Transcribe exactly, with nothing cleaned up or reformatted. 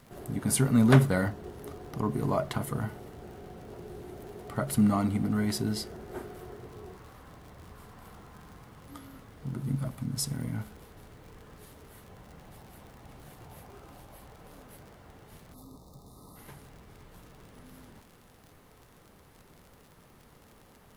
You can certainly live there, but it'll be a lot tougher. Perhaps some non-human races living up in this area.